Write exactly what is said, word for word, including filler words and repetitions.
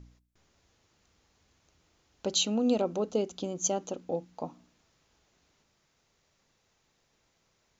почему не работает кинотеатр okko